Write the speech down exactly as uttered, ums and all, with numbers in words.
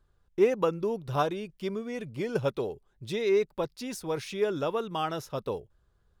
એ બંદૂકધારી કિમવીર ગિલ હતો, જે એક પચ્ચીસ વર્ષીય લવલ માણસ હતો.